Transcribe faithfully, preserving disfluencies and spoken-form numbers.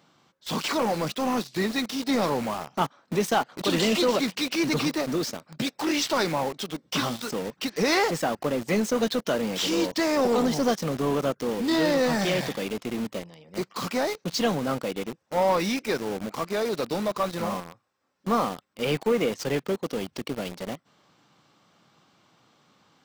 さっきからお前人の話全然聞いてんやろお前。あ、でさ、これ前奏が聞いて聞いて。どうしたん？びっくりした今。ちょっと聞いて。そう。え？でさ、これ前奏がちょっとあるんやけど。聞いてよ。他の人たちの動画だと掛け合いとか入れてるみたいなんよね。え、掛け合い？うちらもなんか入れる？ああ、いいけど、もう掛け合い言うたらどんな感じな？まあ、ええ声でそれっぽいことを言っとけばいいんじゃない？